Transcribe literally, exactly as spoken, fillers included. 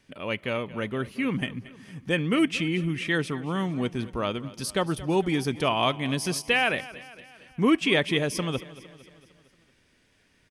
like a regular human. Then Moochie, who shares a room with his brother, discovers Wilby is a dog and is ecstatic. Moochie actually has some of the